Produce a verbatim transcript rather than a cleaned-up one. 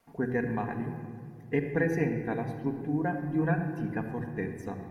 acque termali e presenta la struttura di un'antica fortezza.